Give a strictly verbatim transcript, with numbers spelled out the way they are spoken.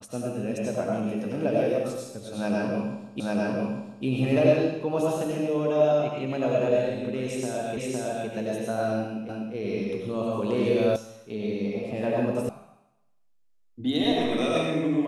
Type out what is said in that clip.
bastante tener esta herramienta y también la vida personal, ¿no? Y, ¿no? Y en general, ¿cómo estás teniendo ahora el clima laboral de la empresa? ¿Qué tal están eh, tus nuevos colegas? Eh, en general, ¿cómo estás? Bien, la verdad es un grupo